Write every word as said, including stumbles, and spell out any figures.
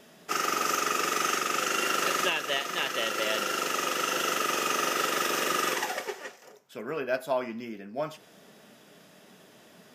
It's not that, not that bad. So really, that's all you need. And once